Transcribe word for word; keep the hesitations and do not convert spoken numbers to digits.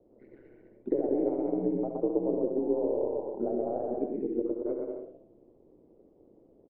de la liga, tanto impacto como el que tuvo la llegada del equipo y sus jugadores.